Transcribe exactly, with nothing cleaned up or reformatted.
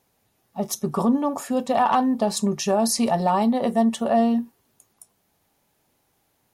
Als Begründung führte er an, dass New Jersey alleine evtl.